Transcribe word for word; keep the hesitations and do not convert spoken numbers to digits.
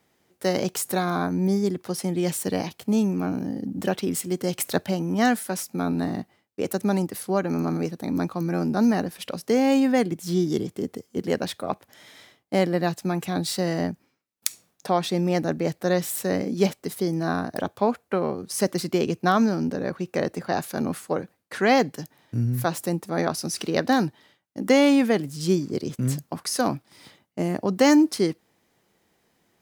extra mil på sin reseräkning. Man drar till sig lite extra pengar fast man vet att man inte får det, men man vet att man kommer undan med det förstås. Det är ju väldigt girigt i ett ledarskap. Eller att man kanske tar sin medarbetares jättefina rapport och sätter sitt eget namn under det och skickar det till chefen och får cred mm. fast det inte var jag som skrev den. Det är ju väldigt girigt mm. också. Och den typ